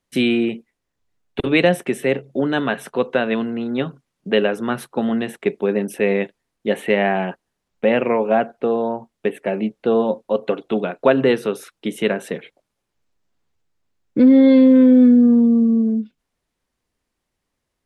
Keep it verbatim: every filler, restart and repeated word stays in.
Si tuvieras que ser una mascota de un niño, de las más comunes que pueden ser, ya sea perro, gato, pescadito o tortuga, ¿cuál de esos quisieras ser? Mm,